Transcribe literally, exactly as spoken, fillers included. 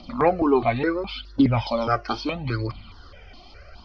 Rómulo Gallegos y bajo la adaptación de Gus.